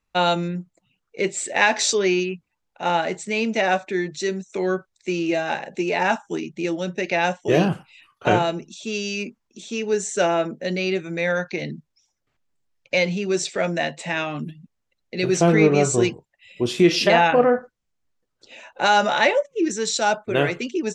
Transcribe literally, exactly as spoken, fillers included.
Um, it's actually uh, it's named after Jim Thorpe, the uh, the athlete, the Olympic athlete. Yeah. Okay. Um, he he was um, a Native American, and he was from that town, and it I'm was previously. Was he a shot yeah. putter? Um, I don't think he was a shot putter. No. I think he was